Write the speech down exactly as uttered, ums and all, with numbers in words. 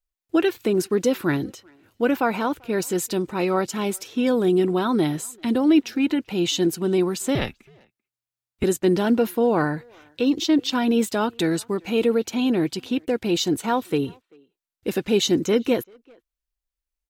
What if things were different? What if our healthcare system prioritized healing and wellness and only treated patients when they were sick? It has been done before. Ancient Chinese doctors were paid a retainer to keep their patients healthy. If a patient did get